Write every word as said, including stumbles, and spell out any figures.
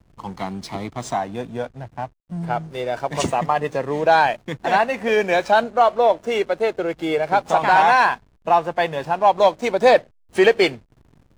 ของการใช้ภาษาเยอะๆนะครับครับนี่นะครับความสามารถที่จะรู้ได้อันนั้นนี่คือเหนือชั้นรอบโลกที่ประเทศตุรกีนะครับสัปดาห์หน้าเราจะไปเหนือชั้นรอบโลกที่ประเทศฟิลิปปินส์